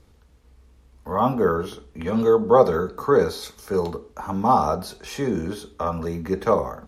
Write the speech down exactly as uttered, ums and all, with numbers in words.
Ranger's younger brother Chris filled Hamad's shoes on lead guitar.